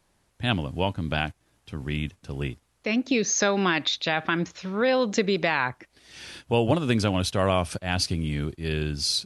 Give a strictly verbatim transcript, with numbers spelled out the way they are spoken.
Pamela, welcome back to Read to Lead. Thank you so much, Jeff. I'm thrilled to be back. Well, one of the things I want to start off asking you is